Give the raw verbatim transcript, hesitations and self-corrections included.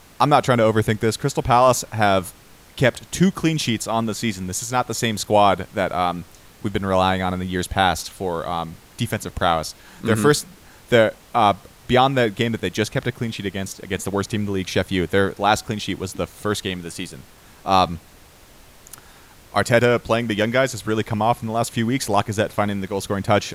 I'm not trying to overthink this. Crystal Palace have kept two clean sheets on the season. This is not the same squad that um, we've been relying on in the years past for um, defensive prowess. Their mm-hmm. first, their uh, beyond the game that they just kept a clean sheet against against the worst team in the league, Sheffield, their last clean sheet was the first game of the season. Um, Arteta playing the young guys has really come off in the last few weeks. Lacazette finding the goal-scoring touch.